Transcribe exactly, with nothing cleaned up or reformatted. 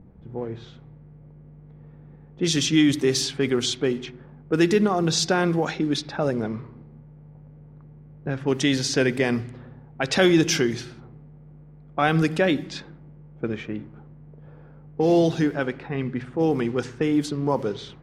voice. Jesus used this figure of speech, but they did not understand what he was telling them. Therefore Jesus said again, I tell you the truth. I am the gate for the sheep. All who ever came before me were thieves and robbers,